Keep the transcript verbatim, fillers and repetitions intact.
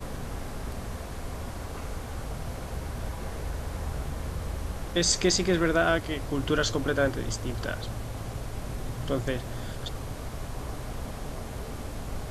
Es que sí que es verdad que culturas completamente distintas. Entonces,